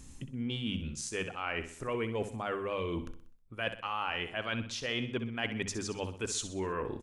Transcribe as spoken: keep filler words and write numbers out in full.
It means, said I, throwing off my robe, that I have unchained the magnetism of this world.